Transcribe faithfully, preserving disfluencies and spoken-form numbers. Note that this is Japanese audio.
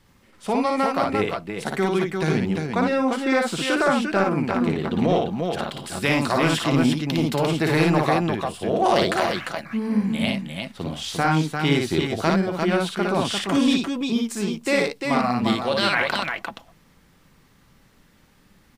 そんな中で先ほど言ったようにお金を増やす手段ってあるんだけれども、じゃあ突然株式に一気に投じて増えるのかというとそうはいかないね。その資産形成、お金の増やし方の仕組みについて学んでいこうではないかと。